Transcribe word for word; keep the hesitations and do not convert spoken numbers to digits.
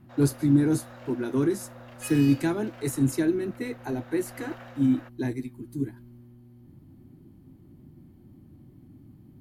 Los primeros pobladores se dedicaban esencialmente a la pesca y la agricultura.